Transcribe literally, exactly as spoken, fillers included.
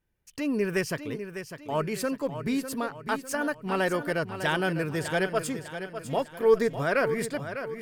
sting निर्देशकले अडिसनको बीचमा अचानक मलाई रोकेर जान निर्देश गरेपछि म क्रोधित भएर रिसले